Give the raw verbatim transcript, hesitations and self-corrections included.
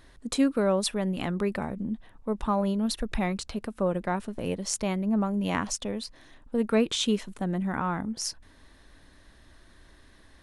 The two girls were in the Embry garden, where Pauline was preparing to take a photograph of Ada standing among the asters, with a great sheaf of them in her arms.